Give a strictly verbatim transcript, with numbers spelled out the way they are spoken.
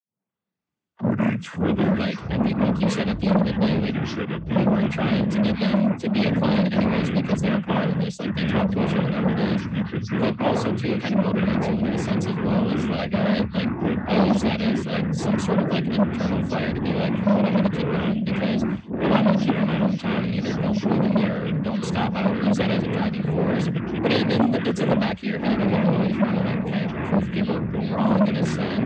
Like, I think like you said at the end of the day, like, people are trying to get them to be a client anyways because they're a part of this, like they talk to us or whatever it is. But also too, kind of motivates you in a sense as well. It's like, all right, like I use that as like some sort of like internal fire to be like, I'm gonna keep going because well, I don't keep in my own time either. Don't breathe in there or don't stop. I don't use that as a driving force. But it, it, it's in the back of your head. You're always trying to like, okay, prove people wrong in a sense.